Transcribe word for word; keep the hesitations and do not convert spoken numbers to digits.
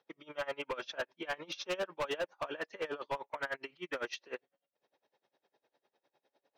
بی‌معنی باشد. یعنی شعر باید حالت القا کنندگی داشته